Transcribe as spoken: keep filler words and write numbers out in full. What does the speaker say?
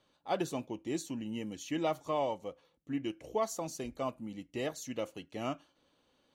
a de son côté souligné M. Lavrov. Plus de trois cent cinquante militaires sud-africains